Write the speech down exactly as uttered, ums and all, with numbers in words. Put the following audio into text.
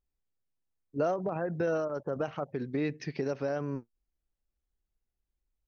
لا، بحب اتابعها في البيت كده، فاهم؟